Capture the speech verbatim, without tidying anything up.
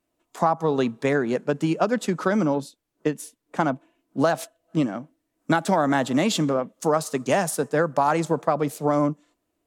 properly bury it. But the other two criminals, it's kind of left, you know, not to our imagination, but for us to guess that their bodies were probably thrown